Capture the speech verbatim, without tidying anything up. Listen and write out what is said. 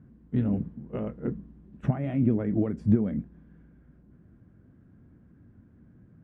you know, uh, triangulate what it's doing.